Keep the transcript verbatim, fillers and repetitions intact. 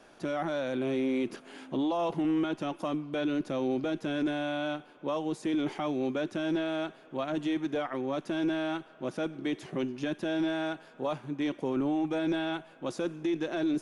تعاليت. اللهم تقبل توبتنا واغسل حوبتنا وأجب دعوتنا وثبت حجتنا واهد قلوبنا وسدد ألسنتنا